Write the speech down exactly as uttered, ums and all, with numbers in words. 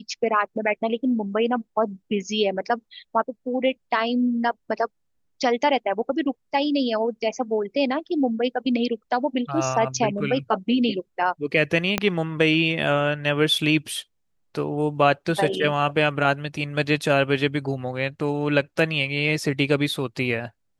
बीच पे रात में बैठना, लेकिन मुंबई ना बहुत बिजी है, मतलब वहाँ पे पूरे टाइम ना, मतलब चलता रहता है, वो कभी रुकता ही नहीं है। वो जैसा बोलते हैं ना कि मुंबई कभी नहीं रुकता, वो बिल्कुल हाँ सच है, मुंबई बिल्कुल। कभी नहीं रुकता। वो कहते नहीं है कि मुंबई नेवर स्लीप्स। तो वो बात तो सच है, भाई वहां पे आप रात में तीन बजे चार बजे भी घूमोगे तो लगता नहीं है कि ये सिटी कभी सोती है।